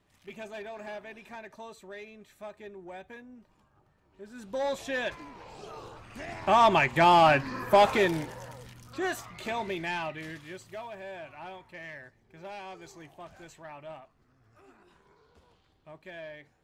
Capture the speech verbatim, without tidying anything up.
because I don't have any kind of close range fucking weapon. This is bullshit. Oh my god. Fucking... Just kill me now, dude. Just go ahead. I don't care. Because I obviously fucked this route up. Okay.